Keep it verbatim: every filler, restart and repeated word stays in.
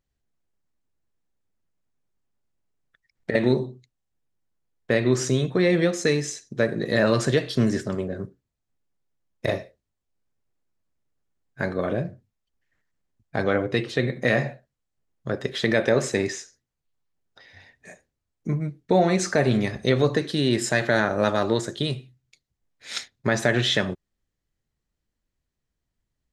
Pego, pego o cinco e aí vê o seis. Da- É, lança dia quinze, se não me engano. É, agora, agora vai ter que chegar. É, vai ter que chegar até o seis. Hum, Bom, é isso, carinha. Eu vou ter que sair pra lavar a louça aqui. Mais tarde eu te chamo.